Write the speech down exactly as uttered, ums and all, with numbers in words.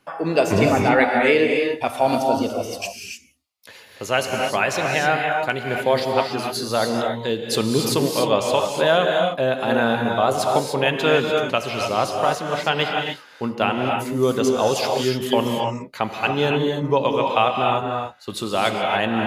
um das Thema Direct Mail performancebasiert auszuspielen. Das heißt, vom Pricing her kann ich mir vorstellen, habt ihr sozusagen äh, zur Nutzung eurer Software äh, eine, eine Basiskomponente, klassisches SaaS-Pricing wahrscheinlich, und dann für das Ausspielen von Kampagnen über eure Partner sozusagen ein